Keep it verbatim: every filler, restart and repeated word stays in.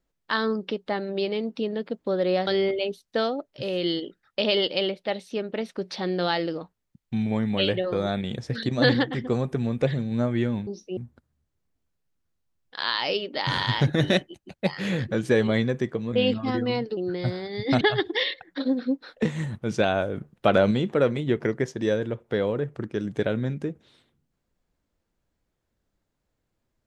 aunque también entiendo que podría ser molesto el, el, el estar siempre escuchando algo, Muy molesto, pero Dani. O sea, es que imagínate cómo te montas en un avión. sí. Ay, Dani, O sea, Dani, imagínate cómo en un déjame avión. alucinar. O sea, para mí, para mí, yo creo que sería de los peores porque literalmente